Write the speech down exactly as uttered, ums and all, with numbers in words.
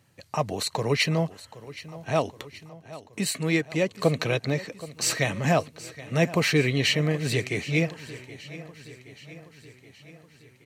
або скорочено гелп. Існує п'ять конкретних схем гелп, найпоширенішими з яких є